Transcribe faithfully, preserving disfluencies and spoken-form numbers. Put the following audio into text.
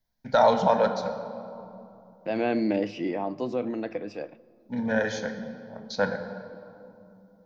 انت عاوزه على الواتساب. تمام ماشي، هنتظر منك الرسالة. ماشي. سلام.